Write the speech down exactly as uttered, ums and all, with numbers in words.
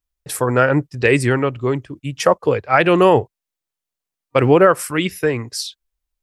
for ninety days, you're not going to eat chocolate. I don't know. But what are three things